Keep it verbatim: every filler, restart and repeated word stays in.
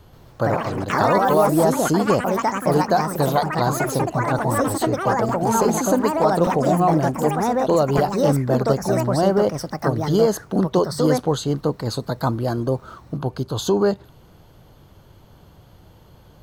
Pero el mercado todavía sigue. Ahorita Tesla Classic se encuentra con el precio de cuatro mil seiscientos sesenta y cuatro con un aumento todavía en verde con nueve, con diez punto diez por ciento, que eso está cambiando un poquito, sube.